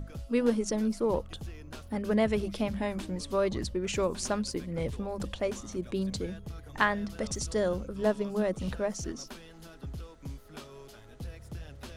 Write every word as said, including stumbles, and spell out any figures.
We were his only thought, and whenever he came home from his voyages we were sure of some souvenir from all the places he had been to, and, better still, of loving words and caresses.